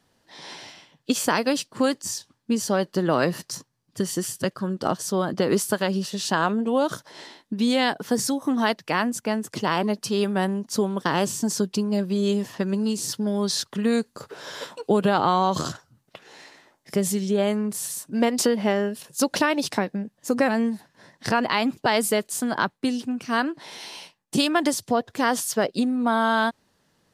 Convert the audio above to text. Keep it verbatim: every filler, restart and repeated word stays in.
Ich sage euch kurz, wie es heute läuft. Das ist, da kommt auch so der österreichische Charme durch. Wir versuchen heute ganz, ganz kleine Themen zu umreißen, so Dinge wie Feminismus, Glück oder auch Resilienz, Mental Health, so Kleinigkeiten, sogar an ein, zwei Sätzen abbilden kann. Thema des Podcasts war immer